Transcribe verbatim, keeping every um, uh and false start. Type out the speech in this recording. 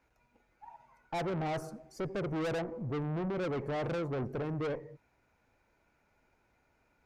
Además, se perdieron buen número de carros del tren de